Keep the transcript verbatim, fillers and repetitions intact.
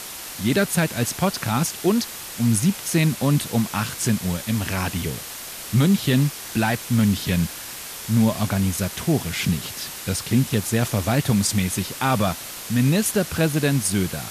Jederzeit als Podcast und um siebzehn und um achtzehn Uhr im Radio. München bleibt München, nur organisatorisch nicht. Das klingt jetzt sehr verwaltungsmäßig, aber Ministerpräsident Söder